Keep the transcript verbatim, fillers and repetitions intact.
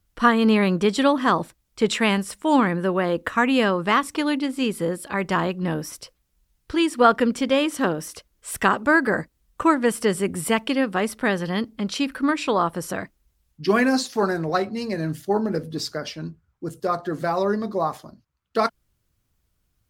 pioneering digital health to transform the way cardiovascular diseases are diagnosed. Please welcome today's host, Scott Berger, CorVista's Executive Vice President and Chief Commercial Officer. Join us for an enlightening and informative discussion with Doctor Valerie McLaughlin.